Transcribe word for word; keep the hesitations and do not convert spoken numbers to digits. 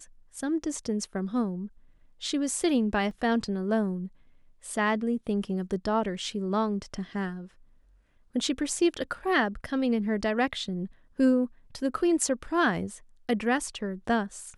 some distance from home, she was sitting by a fountain alone, sadly thinking of the daughter she longed to have, when she perceived a crab coming in her direction, who, to the Queen's surprise, addressed her thus: